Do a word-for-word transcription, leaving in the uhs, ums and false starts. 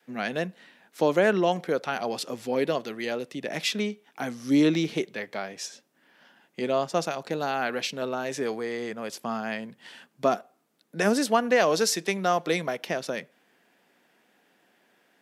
right? And then for a very long period of time, I was avoidant of the reality that actually I really hate that guys. You know, so I was like, okay lah, I rationalize it away, you know, it's fine. But there was this one day I was just sitting down playing with my cat. I was like,